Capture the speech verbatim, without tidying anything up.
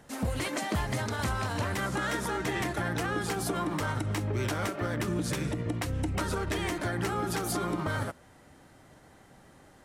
Summa.